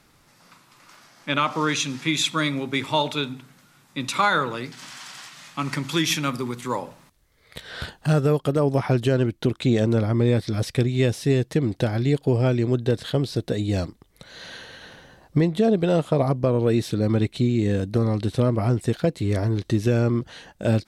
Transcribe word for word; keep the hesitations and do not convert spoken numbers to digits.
And Operation Peace Spring will be halted entirely on completion of the withdrawal. هذا وقد أوضح الجانب التركي أن العمليات العسكرية سيتم تعليقها لمدة خمسة أيام. من جانب آخر عبر الرئيس الأمريكي دونالد ترامب عن ثقته عن التزام